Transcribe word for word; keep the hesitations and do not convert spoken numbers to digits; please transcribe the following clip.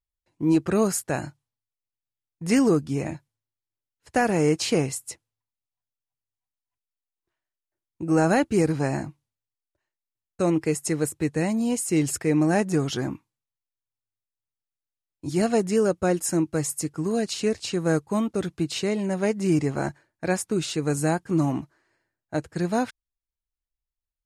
Непросто. Дилогия. Вторая часть. Глава первая. Тонкости воспитания сельской молодежи. Я водила пальцем по стеклу, очерчивая контур печального дерева, растущего за окном, открывавшего